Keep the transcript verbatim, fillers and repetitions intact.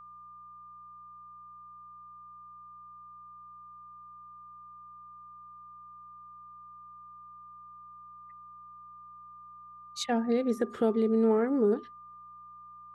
Şahle, vize problemin var mı?